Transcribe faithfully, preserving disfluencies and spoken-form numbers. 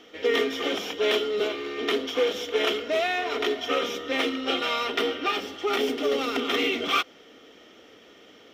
Twist and there, twist and lost twist.